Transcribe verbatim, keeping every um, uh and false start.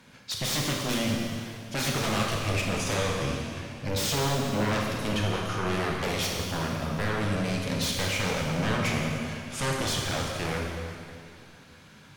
specifically physical and occupational therapy, and soon morphed into a career based upon a very unique and special and emerging focus of healthcare